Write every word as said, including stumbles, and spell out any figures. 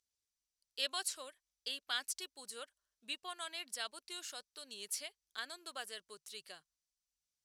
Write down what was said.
এবছর এই পাঁচটি পুজোর বিপণনের যাবতীয় স্বত্ব নিয়েছে আনন্দবাজার পত্রিকা।